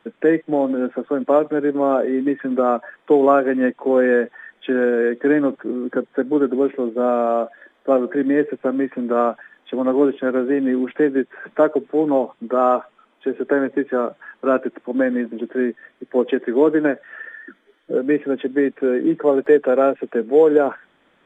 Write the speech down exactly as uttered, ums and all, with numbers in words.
Tecmon sa svojim partnerima i mislim da to ulaganje koje će krenuti kad se bude dovršilo za dva do tri mjeseca, mislim da ćemo na godišnjoj razini uštediti tako puno da će se ta investicija vratiti po meni između tri i pol četiri godine. Mislim da će biti i kvaliteta rasvjete bolja,